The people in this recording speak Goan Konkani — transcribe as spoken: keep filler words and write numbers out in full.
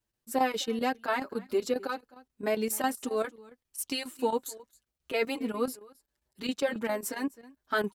जाय आशिल्ल्या कांय उद्देजकांक Melissa Stuart, Steve Forbes, Kevin rose, Richard Branson हां